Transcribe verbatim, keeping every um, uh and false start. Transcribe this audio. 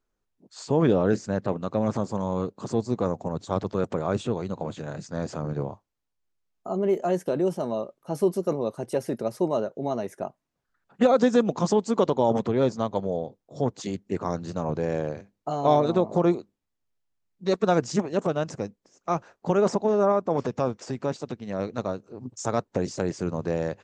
そういう意味ではあれですね。多分中村さん、その仮想通貨のこのチャートとやっぱり相性がいいのかもしれないですね。そういう意味では。あんまり、あれですか、りょうさんは仮想通貨の方が勝ちやすいとか、そうまで思わないですか？いや、全然もう仮想通貨とかはもうとりあえずなんかもう放置って感じなので、あ、でもこれ、あで、やっぱなんか自分、やっぱなんですか、あ、これがそこだなと思って多分追加したときには、なんか下がったりしたりするので、